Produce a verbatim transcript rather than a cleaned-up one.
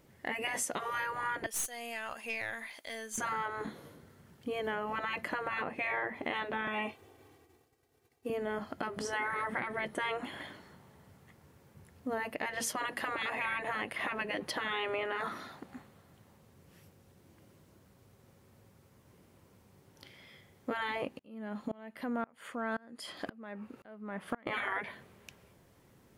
I guess all I wanted to say out here is, um, you know, when I come out here and I, you know, observe everything, like, I just want to come out here and, like, have a good time, you know? When I, you know, when I come out front of my, of my front yard,